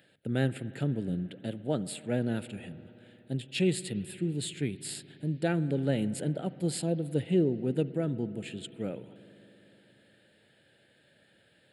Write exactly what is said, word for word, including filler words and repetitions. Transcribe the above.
The man from Cumberland at once ran after him, and chased him through the streets, and down the lanes, and up the side of the hill where the bramble bushes grow.